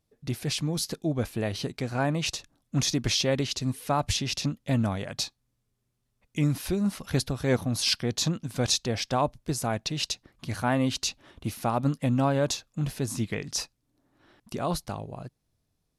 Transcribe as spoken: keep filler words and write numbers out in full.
die verschmutzte Oberfläche gereinigt und die beschädigten Farbschichten erneuert. In fünf Restaurierungsschritten wird der Staub beseitigt, gereinigt, die Farben erneuert und versiegelt. Die Ausdauer